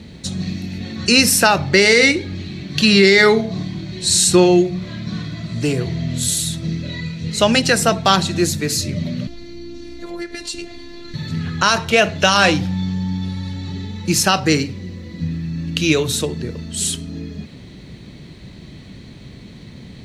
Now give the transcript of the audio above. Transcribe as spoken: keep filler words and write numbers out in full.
e sabei que eu sou Deus. Somente essa parte desse versículo. Eu vou repetir. Aquietai e sabei que eu sou Deus.